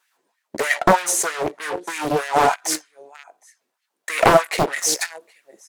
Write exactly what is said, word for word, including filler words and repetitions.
They're also a real robot. The Alchemist.